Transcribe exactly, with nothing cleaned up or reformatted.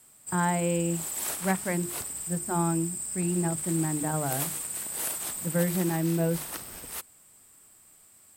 I referenced the song Free Nelson Mandela. The version I'm most